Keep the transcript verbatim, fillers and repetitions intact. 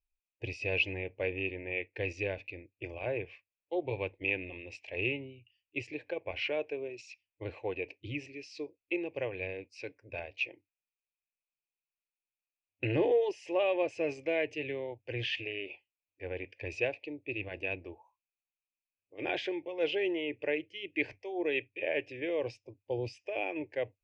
Присяжные поверенные Козявкин и Лаев, оба в отменном настроении и слегка пошатываясь, выходят из лесу и направляются к дачам. «Ну, слава Создателю, пришли», — говорит Козявкин, переводя дух. «В нашем положении пройти пехтурой пять верст полустанка